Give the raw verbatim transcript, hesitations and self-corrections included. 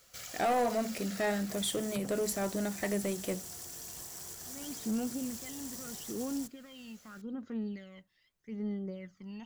اه ممكن فعلا بتوع الشؤون يقدروا يساعدونا في حاجة زي كده. ماشي، ممكن نكلم بتوع الشؤون كده يساعدونا في ال في ال في ان